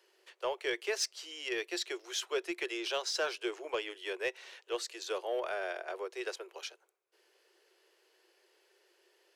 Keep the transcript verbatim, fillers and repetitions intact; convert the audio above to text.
Donc, euh, qu'est-ce qui, euh, qu'est-ce que vous souhaitez que les gens sachent de vous, Mario Lyonnais, lorsqu'ils auront à, à voter la semaine prochaine?